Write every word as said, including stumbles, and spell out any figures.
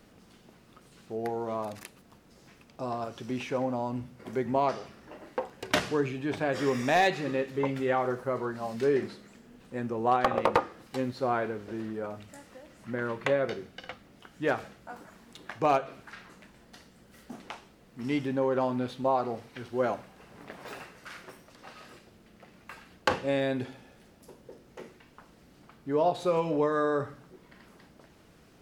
for uh, uh, to be shown on the big model. Whereas you just had to imagine it being the outer covering on these and the lining inside of the uh, marrow cavity. Yeah, but you need to know it on this model as well. And you also were